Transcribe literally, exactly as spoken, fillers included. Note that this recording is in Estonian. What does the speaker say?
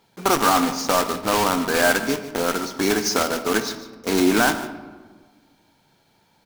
programmist saadud nõuande järgi pöördus Piirissaare turism eile